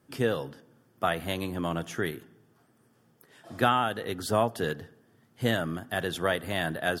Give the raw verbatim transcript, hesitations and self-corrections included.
killed by hanging him on a tree. God exalted him at his right hand as